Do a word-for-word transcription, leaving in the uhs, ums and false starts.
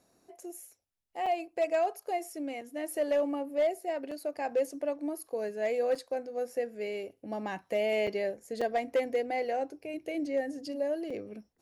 É, e pegar outros conhecimentos, né? Você leu uma vez, você abriu sua cabeça para algumas coisas. Aí hoje, quando você vê uma matéria, você já vai entender melhor do que entendia antes de ler o livro.